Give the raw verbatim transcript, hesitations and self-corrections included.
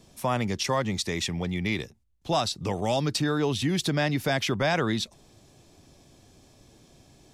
finding a charging station when you need it. Plus, the raw materials used to manufacture batteries